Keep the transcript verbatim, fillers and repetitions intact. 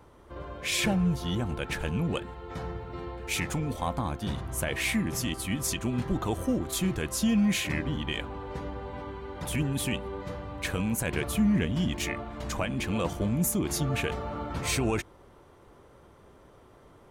山一样的沉稳，是中华大地在世界崛起中不可或缺的坚实力量。军训承载着军人意志，传承了红色精神，是我